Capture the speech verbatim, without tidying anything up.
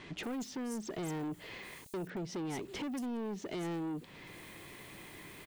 choices and increasing activities and